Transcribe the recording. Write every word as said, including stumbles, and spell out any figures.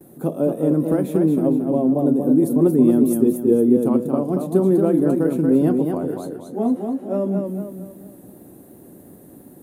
an impression of, well, one of the, at least one of the amps that uh, you talked about. Why don't you tell me about your impression of the amplifiers? Well, um,